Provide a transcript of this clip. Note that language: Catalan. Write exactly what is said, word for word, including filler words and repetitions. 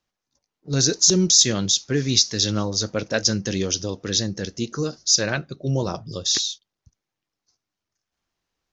Les exempcions previstes en els apartats anteriors del present article seran acumulables.